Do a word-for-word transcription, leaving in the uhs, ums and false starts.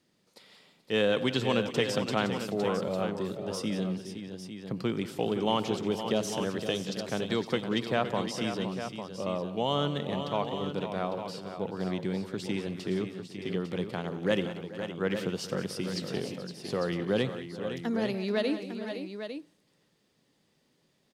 Uh, we just wanted to take some time before uh, the, the season completely fully launches with guests and everything, just to kind of do a quick recap on season uh, one and talk a little bit about what we're going to be doing for season two to get everybody kind of ready, ready for the start of season two. So are you ready? I'm ready. Are you ready? I'm ready. Are you ready?